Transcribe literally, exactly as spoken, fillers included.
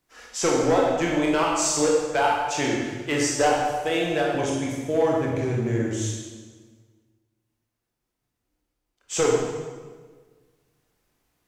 So what do we not slip back to is that thing that was before the good news. So